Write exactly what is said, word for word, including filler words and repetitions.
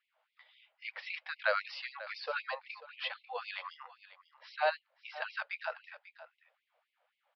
Existe otra versión que solamente incluye jugo de limón, sal y salsa picante.